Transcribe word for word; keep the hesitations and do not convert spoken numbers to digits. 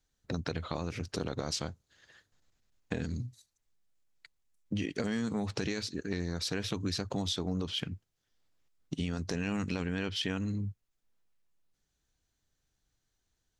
bastante alejado del resto de la casa. Em, y a mí me gustaría eh, hacer eso quizás como segunda opción y mantener la primera opción